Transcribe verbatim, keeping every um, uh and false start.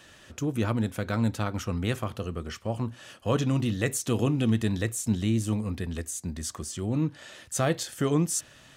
Wir haben in den vergangenen Tagen schon mehrfach darüber gesprochen. Heute nun die letzte Runde mit den letzten Lesungen und den letzten Diskussionen. Zeit für uns,